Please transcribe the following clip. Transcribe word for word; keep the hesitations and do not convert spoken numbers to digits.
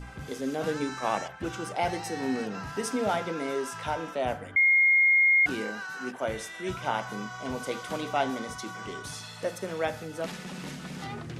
is another new product, which was added to the loom. This new item is cotton fabric. Here requires three cotton and will take twenty-five minutes to produce. That's going to wrap things up.